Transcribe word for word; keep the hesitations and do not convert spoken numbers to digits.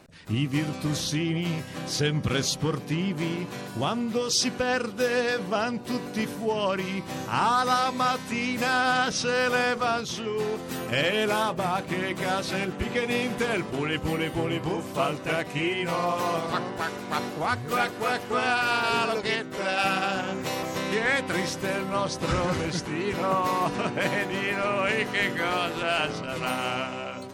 I virtusini sempre sportivi, quando si perde van tutti fuori, alla mattina se levan su e la bacheca se il pickeninte, il puli puli puli puffa al tacchino, quac quac quac quac quac Lucchetta, che triste il nostro destino e di noi che cosa sarà.